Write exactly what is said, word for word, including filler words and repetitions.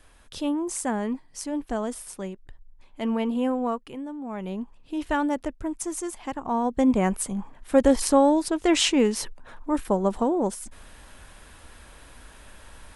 King's son soon fell asleep, and when he awoke in the morning, he found that the princesses had all been dancing, for the soles of their shoes were full of holes.